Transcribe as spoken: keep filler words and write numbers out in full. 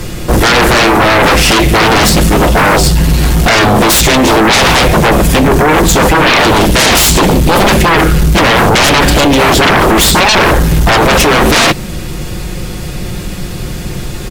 very, very well. They're shaped very nicely for the holes. Um, the strings are the right height above the fingerboard, so if you're a really advanced student, even if you're, you know, nine or ten years old or smaller, um, but you're a